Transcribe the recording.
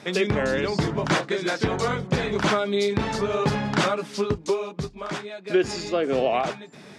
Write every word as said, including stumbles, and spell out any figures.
And you know you don't give a fuck, it's not your birthday. You'll find me in the club, bottle full of bub. Look, mommy, I got this is like a lot.